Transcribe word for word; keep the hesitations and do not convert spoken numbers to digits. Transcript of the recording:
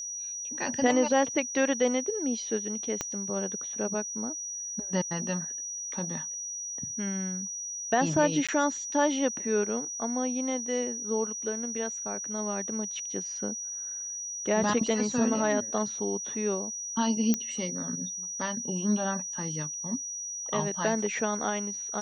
Çünkü Sen akademi özel sektörü denedin mi hiç? Sözünü kestim bu arada, kusura bakma. denedim. Tabii. Hmm. Ben İyi sadece değil. şu an staj yapıyorum ama yine de zorluklarının biraz farkına vardım açıkçası. Ben bir Gerçekten şey insanı söyleyeyim mi? hayattan soğutuyor. Stajda hiçbir şey görmüyorsun. Bak ben uzun dönem staj yaptım. Evet, altı ay ben de şu an aynı